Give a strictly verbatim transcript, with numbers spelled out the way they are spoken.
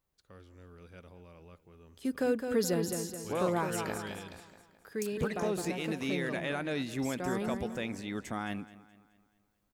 Cars have never really had a whole lot of luck with them. Q-Code so. presents well, Borrasca. Created pretty close to the end of the year, and I know you went through a couple things that you were trying